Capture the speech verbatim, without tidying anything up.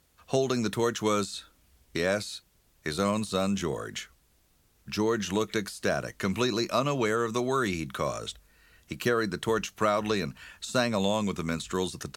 Holding the torch was, yes, his own son George. George looked ecstatic, completely unaware of the worry he'd caused. He carried the torch proudly and sang along with the minstrels at the